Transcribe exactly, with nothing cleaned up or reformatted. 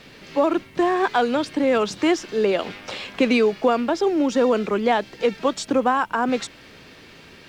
porta el nostre hostess Leo, que diu: quan vas a un museu enrotllat et pots trobar amb